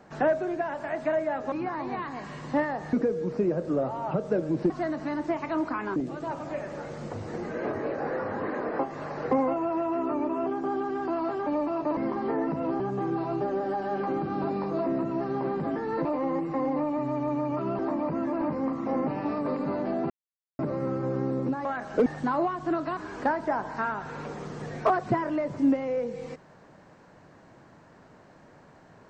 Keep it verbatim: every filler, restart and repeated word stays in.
هاتوني قاعد عيش يا يا ها كيف قصي هدلا هدلا قصي انا فين سي حاجه وكعنا نواسنو قا كاشا ها او تارلس مي